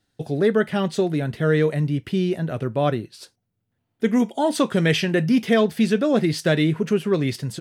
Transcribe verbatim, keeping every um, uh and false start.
Local Labour Council, the Ontario N D P, and other bodies. The group also commissioned a detailed feasibility study, which was released in